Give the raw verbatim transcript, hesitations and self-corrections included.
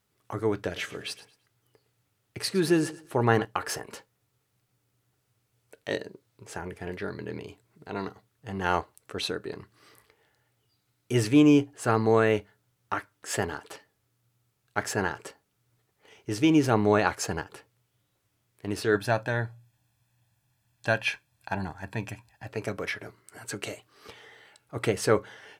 I'll go with Dutch first. Excuses for mijn accent. It sounded kind of German to me. I don't know. And now for Serbian. Izvini za moj akcenat. Akcenat. Izvini za moj akcenat. Any Serbs out there? Dutch? I don't know. I think I think I butchered him. That's okay. Okay, so